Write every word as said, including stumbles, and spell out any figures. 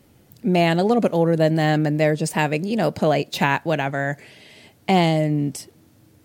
man, a little bit older than them, and they're just having, you know, polite chat, whatever. And